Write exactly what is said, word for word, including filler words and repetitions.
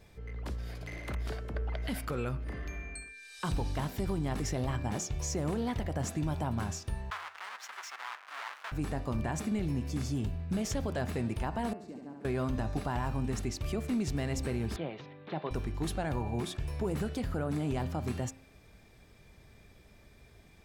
Εύκολο. Από κάθε γωνιά της Ελλάδας, σε όλα τα καταστήματά μας. Ανακάλυψε τη σειρά Β κοντά στην ελληνική γη, μέσα από τα αυθεντικά παραδοσιακά προϊόντα που παράγονται στις πιο φημισμένες περιοχές και από τοπικούς παραγωγούς που εδώ και χρόνια η ΑΒ